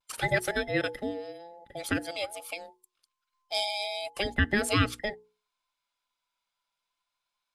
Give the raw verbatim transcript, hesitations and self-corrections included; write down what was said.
Aliança Maneira com, com os Estados Unidos, enfim. E tem papel África.